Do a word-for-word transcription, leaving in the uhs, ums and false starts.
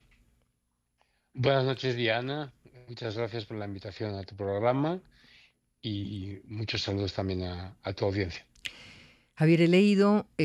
Buenas noches, Diana. Muchas gracias por la invitación a tu programa y muchos saludos también a, a tu audiencia. Javier, he leído